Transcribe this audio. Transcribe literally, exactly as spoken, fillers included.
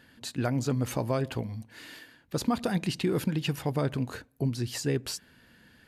langsame Verwaltung. Was macht eigentlich die öffentliche Verwaltung, um sich selbst